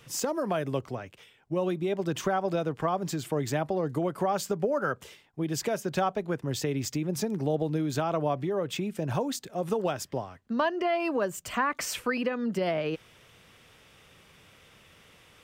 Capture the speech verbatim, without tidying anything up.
summer might look like. Will we be able to travel to other provinces, for example, or go across the border? We discussed the topic with Mercedes Stephenson, Global News Ottawa Bureau Chief and host of the West Block. Monday was Tax Freedom Day.